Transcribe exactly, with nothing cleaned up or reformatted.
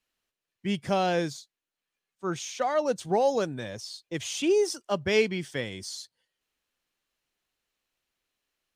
because for Charlotte's role in this, if she's a babyface,